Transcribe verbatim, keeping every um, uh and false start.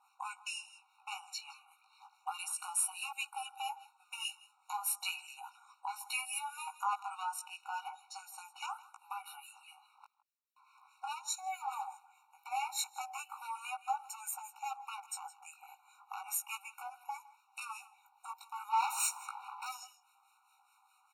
और D Belgium. और इसका सही विकल्प है बी ऑस्ट्रेलिया। ऑस्ट्रेलिया में आप्रवास के कारण जनसंख्या बढ़ रही है। प्रश्न नौ, गैस अधिक होने पर जनसंख्या बढ़ जाती है और इसके विकल्प है ए उत्प्रवास, बी